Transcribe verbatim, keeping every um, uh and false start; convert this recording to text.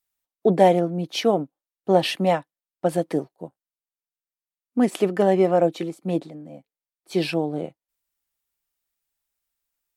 ударил мечом плашмя по затылку. Мысли в голове ворочались медленные, тяжелые.